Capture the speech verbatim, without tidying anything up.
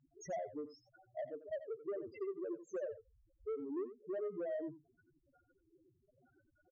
tells us of the fact that what Jesus said in Luke twenty-one,